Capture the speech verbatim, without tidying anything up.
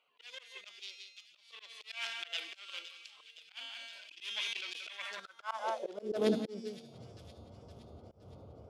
sino que no solo sea la capital regional, creemos que lo que estamos haciendo acá es tremendamente